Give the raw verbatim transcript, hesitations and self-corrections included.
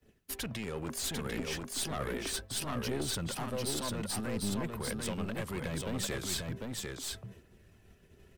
To deal with sewage, with slurries, sludges, and other solids-laden liquids on an everyday basis.